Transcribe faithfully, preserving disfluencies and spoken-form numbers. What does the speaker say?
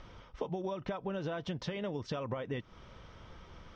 Football World Cup winners Argentina will celebrate their